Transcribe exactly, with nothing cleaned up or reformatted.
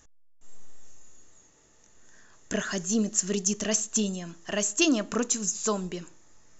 проходимец вредит растениям растения против зомби